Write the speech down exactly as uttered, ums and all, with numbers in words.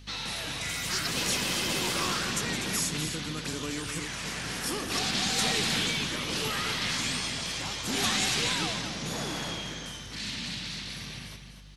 死にたくなければよける。